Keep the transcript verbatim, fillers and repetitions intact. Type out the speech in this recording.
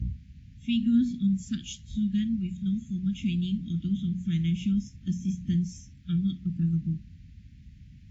Figures on such students with no formal training or those on financial assistance are not available.